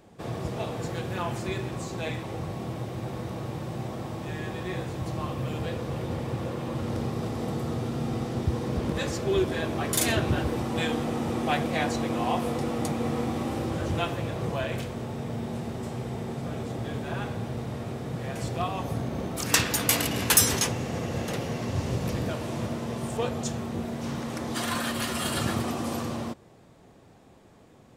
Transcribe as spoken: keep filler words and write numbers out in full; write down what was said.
Oh, it's good. Now see if it's stable. And it is. It's not moving. This glue bit I can move by casting off. There's nothing in the way. So I just do that. Cast off. Pick up the foot.